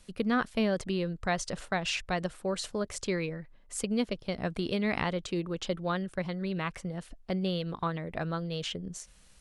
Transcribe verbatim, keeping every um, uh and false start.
he could not fail to be impressed afresh by the forceful exterior, significant of the inner attitude which had won for Henry Maxineff a name honored among nations.